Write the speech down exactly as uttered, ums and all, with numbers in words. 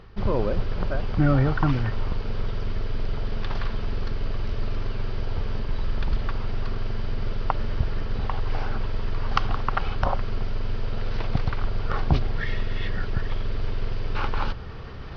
Go away. Come back. No, he'll come back.